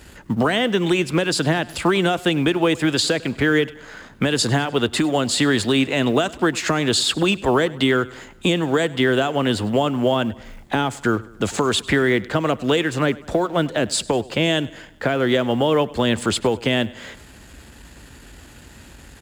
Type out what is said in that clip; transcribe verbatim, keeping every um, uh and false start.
Brandon leads Medicine Hat three nothing midway through the second period. Medicine Hat with a two one series lead, and Lethbridge trying to sweep Red Deer in Red Deer. That one is one one after the first period. Coming up later tonight, Portland at Spokane. Kyler Yamamoto playing for Spokane.